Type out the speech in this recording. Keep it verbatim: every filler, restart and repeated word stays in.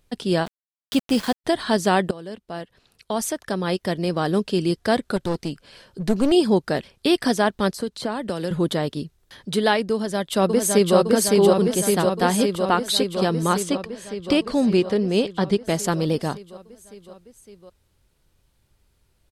किया कि तिहत्तर हजार डॉलर पर औसत कमाई करने वालों के लिए कर कटौती दुगनी होकर एक हजार पाँच सौ चार डॉलर हो जाएगी। जुलाई दो हज़ार चौबीस से चौबीस से जो उनके साप्ताहिक, पाक्षिक या मासिक टेक होम वेतन में अधिक पैसा मिलेगा।